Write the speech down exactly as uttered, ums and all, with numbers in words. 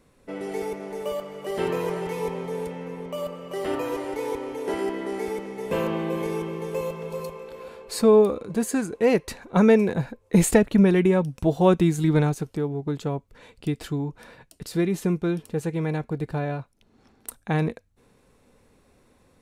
So this is it. I mean इस type की melody आप बहुत ईजिली बना सकते हो वोकल चॉप के थ्रू। इट्स वेरी सिंपल, जैसा कि मैंने आपको दिखाया। एंड